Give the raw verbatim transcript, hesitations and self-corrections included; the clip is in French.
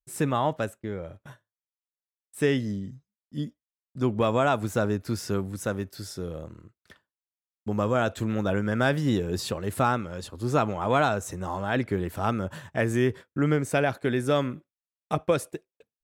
C'est marrant parce que, euh, tu sais, il, il- donc bah voilà, vous savez tous, euh, vous savez tous, euh, bon bah voilà, tout le monde a le même avis euh, sur les femmes, euh, sur tout ça. Bon ah voilà, c'est normal que les femmes, euh, elles aient le même salaire que les hommes à poste